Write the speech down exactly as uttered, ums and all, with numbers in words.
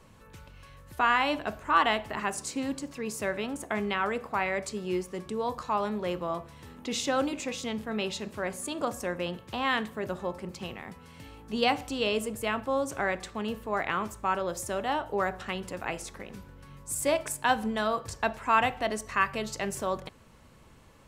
Five, a product that has two to three servings are now required to use the dual column label to show nutrition information for a single serving and for the whole container. The F D A's examples are a twenty-four ounce bottle of soda or a pint of ice cream. Six, of note, a product that is packaged and sold